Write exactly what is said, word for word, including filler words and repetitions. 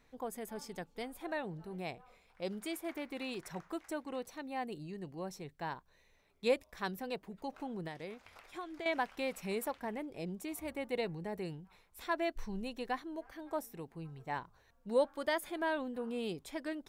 것에서 시작된 새마을 운동에 엠지 세대들이 적극적으로 참여하는 이유는 무엇일까? 옛 감성의 복고풍 문화를 현대에 맞게 재해석하는 엠지 세대들의 문화 등 사회 분위기가 한몫한 것으로 보입니다. 무엇보다 새마을 운동이 최근